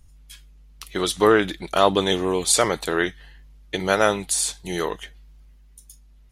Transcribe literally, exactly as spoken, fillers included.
He was buried in Albany Rural Cemetery in Menands, New York.